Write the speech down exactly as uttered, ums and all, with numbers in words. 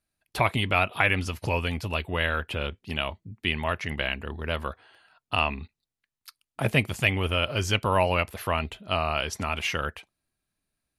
talking about items of clothing to like wear to, you know, be in marching band or whatever. Um, I think the thing with a, a zipper all the way up the front uh, is not a shirt.